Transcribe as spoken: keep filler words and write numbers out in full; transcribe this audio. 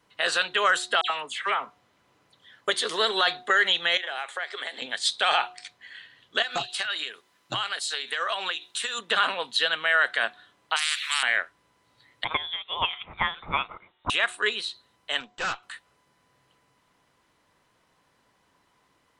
has endorsed Donald Trump, which is a little like Bernie Madoff recommending a stock. Let me tell you, honestly, there are only two Donalds in America I admire. Jeffries and Duck.